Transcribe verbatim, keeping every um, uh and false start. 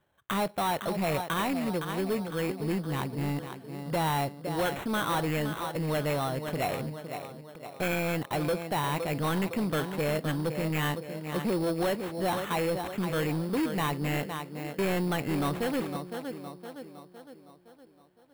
I thought, okay, I, I need a really I great lead magnet that, that works for my audience and where they are today. And I look back, I go into ConvertKit, and I'm looking at, okay, well, what's the highest converting lead magnet in my email service?